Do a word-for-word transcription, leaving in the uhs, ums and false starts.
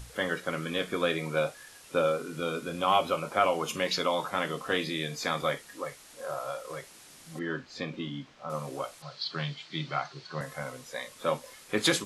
fingers kind of manipulating the, the, the, the knobs on the pedal, which makes it all kind of go crazy and sounds like, like, uh, like weird synthy, I don't know what, like strange feedback that's going kind of insane. So it's just